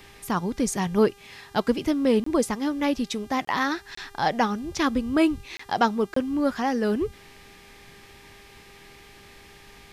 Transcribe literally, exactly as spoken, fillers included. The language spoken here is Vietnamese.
sáu Thời sự Hà Nội. À, quý vị thân mến, buổi sáng ngày hôm nay thì chúng ta đã à, đón chào bình minh à, bằng một cơn mưa khá là lớn.